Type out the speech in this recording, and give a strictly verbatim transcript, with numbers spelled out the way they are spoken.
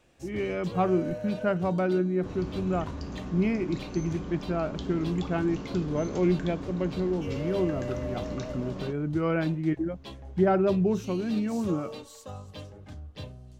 e, pardon üçüncü sayfa haberlerini yapıyorsun da niye işte gidip mesela atıyorum bir tane kız var olimpiyatta başarılı oluyor. Niye onu haberini yapmıyorsun mesela? Ya da bir öğrenci geliyor bir yerden burs alıyor. Niye onu